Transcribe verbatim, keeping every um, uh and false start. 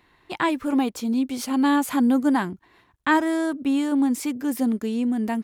आय फोरमायथिनि बिसाना सान्नो गोनां, आरो बेयो मोनसे गोजोन गैयै मोन्दांथि।